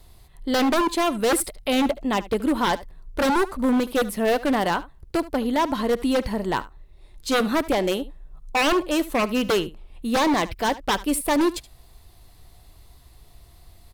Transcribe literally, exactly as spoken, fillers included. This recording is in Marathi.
लंडनच्या वेस्ट एंड नाट्यगृहात प्रमुख भूमिकेत झळकणारा तो पहिला भारतीय ठरला, जेव्हा त्याने ऑन ए फॉगी डे या नाटकात पाकिस्तानी